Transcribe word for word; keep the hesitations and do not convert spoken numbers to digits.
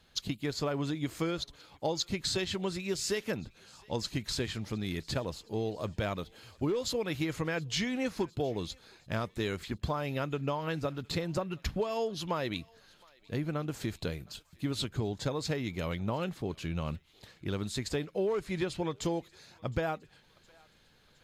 Kick yesterday. Was it your first Auskick session? Was it your second Auskick session from the year? Tell us all about it. We also want to hear from our junior footballers out there. If you're playing under nines, under tens, under twelves maybe, even under fifteens, give us a call. Tell us how you're going. nine four two nine, one one one six. Or if you just want to talk about